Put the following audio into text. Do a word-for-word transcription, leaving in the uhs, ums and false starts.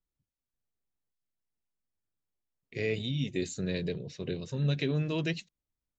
えーいいですね。でもそれは、そんだけ運動でき